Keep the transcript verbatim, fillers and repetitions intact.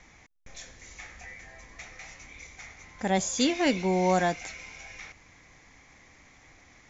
красивый город